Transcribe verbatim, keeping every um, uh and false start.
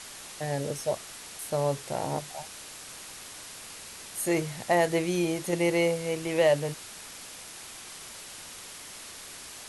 Eh, lo so, stavolta sì, eh, devi tenere il livello.